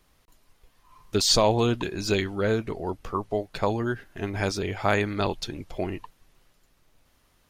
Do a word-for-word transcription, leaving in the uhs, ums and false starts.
The solid is a red or purple color and has a high melting point.